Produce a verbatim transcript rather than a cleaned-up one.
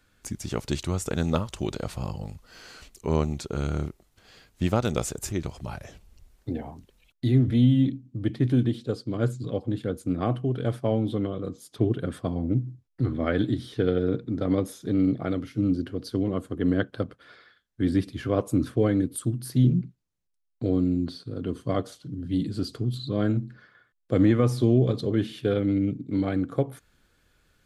zieht sich auf dich. Du hast eine Nahtoderfahrung. Und äh, wie war denn das? Erzähl doch mal. Ja, irgendwie betitel ich das meistens auch nicht als Nahtoderfahrung, sondern als Toderfahrung, weil ich äh, damals in einer bestimmten Situation einfach gemerkt habe, wie sich die schwarzen Vorhänge zuziehen. Und äh, du fragst, wie ist es, tot zu sein? Bei mir war es so, als ob ich ähm, meinen Kopf